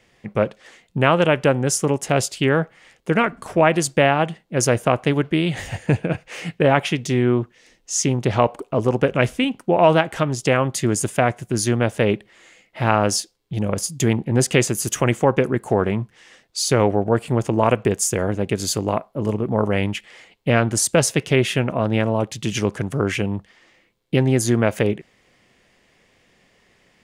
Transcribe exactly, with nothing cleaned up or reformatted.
But now that I've done this little test here, they're not quite as bad as I thought they would be. They actually do seem to help a little bit. And I think what all that comes down to is the fact that the Zoom F eight has, you know, it's doing, in this case, it's a twenty-four bit recording. So we're working with a lot of bits there. That gives us a lot, a little bit more range. And the specification on the analog to digital conversion in the Zoom F eight